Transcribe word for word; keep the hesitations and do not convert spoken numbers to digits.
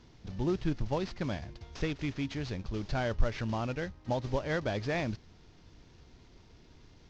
The Bluetooth voice command. Safety features include tire pressure monitor, multiple airbags, and